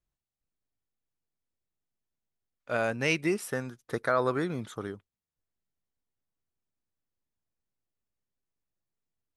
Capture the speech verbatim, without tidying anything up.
Ee, neydi? Seni tekrar alabilir miyim soruyu?